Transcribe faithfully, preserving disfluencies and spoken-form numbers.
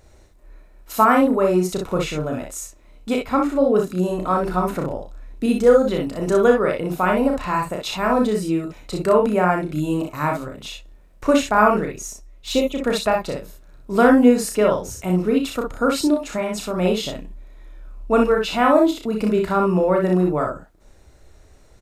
Find ways to push your limits. Get comfortable with being uncomfortable. Be diligent and deliberate in finding a path that challenges you to go beyond being average. Push boundaries. Shift your perspective. Learn new skills and reach for personal transformation. When we're challenged, we can become more than we were.